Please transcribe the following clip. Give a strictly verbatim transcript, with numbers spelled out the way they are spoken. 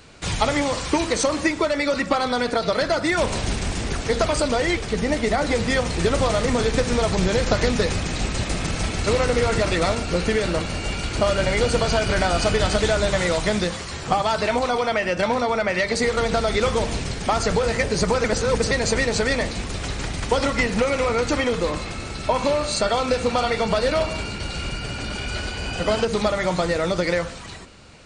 Ahora mismo, tú, que son cinco enemigos disparando a nuestra torreta, tío. ¿Qué está pasando ahí? Que tiene que ir alguien, tío. Yo no puedo ahora mismo, yo estoy haciendo la función esta, gente. Tengo un enemigo aquí arriba, ¿eh? Lo estoy viendo. No, el enemigo se pasa de frenada. Se ha pirado, se ha pirado el enemigo, gente. Va, va, tenemos una buena media, tenemos una buena media. Hay que seguir reventando aquí, loco. Va, se puede, gente, se puede. Se viene, se viene, se viene. Cuatro kills, nueve, nueve, ocho minutos. Ojo, se acaban de zumbar a mi compañero. Se acaban de zumbar a mi compañero, no te creo.